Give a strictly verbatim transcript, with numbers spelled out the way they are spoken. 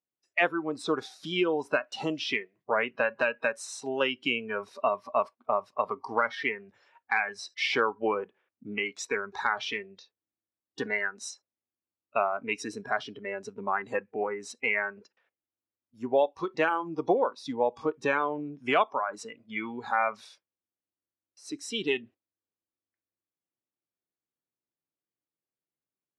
everyone sort of feels that tension, right? That that that slaking of of of of, of aggression as Sherwood makes their impassioned demands, uh, makes his impassioned demands of the Minehead boys, and you all put down the Boars. You all put down the uprising. You have succeeded.